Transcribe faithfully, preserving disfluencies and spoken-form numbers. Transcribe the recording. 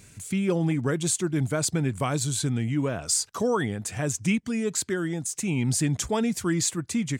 Fee-only registered investment advisors in the U S, Corient has deeply experienced teams in twenty-three strategic